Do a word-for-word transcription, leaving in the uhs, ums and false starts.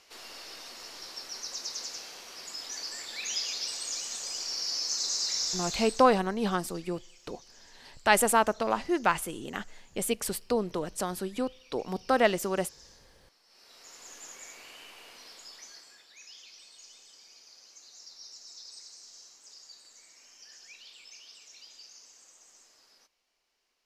No, että hei, toihan on ihan sun juttu. Tai sä saatat olla hyvä siinä, ja siksi susta tuntuu, että se on sun juttu, mutta todellisuudessa